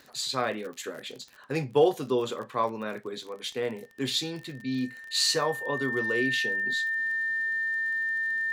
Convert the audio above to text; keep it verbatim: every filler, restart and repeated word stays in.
society or abstractions. I think both of those are problematic ways of understanding it. There seem to be self-other relations